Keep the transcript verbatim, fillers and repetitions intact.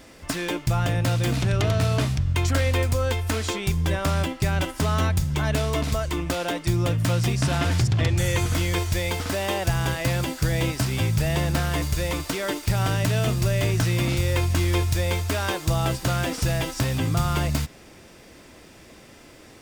To buy another pillow, traded wood for sheep, now I've got a flock. I don't love mutton, but I do like fuzzy socks. And if you think that I am crazy, then I think you're kind of lazy. If you think I've lost my sense in my